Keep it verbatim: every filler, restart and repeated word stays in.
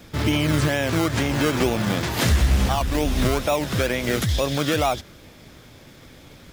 teams हैं वो danger zone में, आप लोग वोट आउट करेंगे और मुझे लास्ट